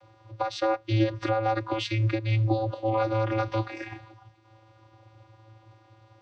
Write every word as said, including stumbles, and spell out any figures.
Pasa y entra al arco sin que ningún jugador la toque.